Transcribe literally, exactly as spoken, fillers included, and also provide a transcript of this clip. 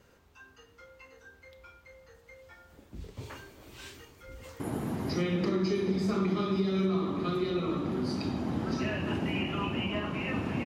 Train approaching, stand behind the yellow line, behind the yellow line, please.